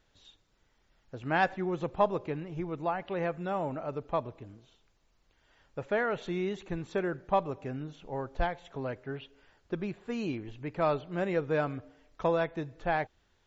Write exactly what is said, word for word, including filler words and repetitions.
As Matthew was a publican, he would likely have known other publicans. The Pharisees considered publicans, or tax collectors, to be thieves because many of them collected tax